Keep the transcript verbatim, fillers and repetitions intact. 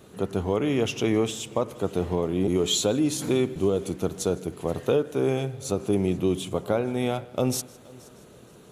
Категорії яшчэ ёсць падкатэгорыі. Ёсць салісты, дуэты, тэрцэты, квартэты, затым ідуць вакальныя ансамблі.